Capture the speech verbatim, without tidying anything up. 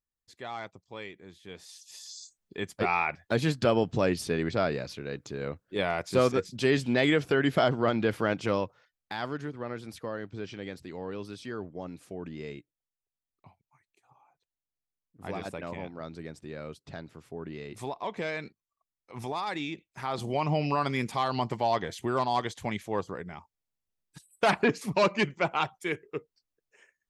This guy at the plate is just, it's bad. That's just double play City. We saw it yesterday too. Yeah. It's so just, the it's... Jays negative thirty-five run differential, average with runners in scoring position against the Orioles this year, one forty-eight. Oh my God. Vlad, I just, I no can't. home runs against the O's, ten for forty-eight. Vla- okay. And Vladdy has one home run in the entire month of August. We're on August twenty-fourth right now. That is fucking bad, dude.